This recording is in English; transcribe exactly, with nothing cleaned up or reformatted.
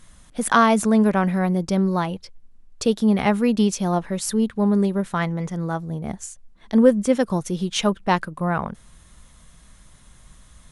His eyes lingered on her in the dim light, taking in every detail of her sweet womanly refinement and loveliness, and with difficulty he choked back a groan.